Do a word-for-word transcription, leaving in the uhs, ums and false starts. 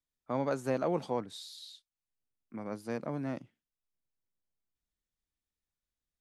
هو ما بقاش زي الاول خالص. ما بقاش زي الاول نهائي.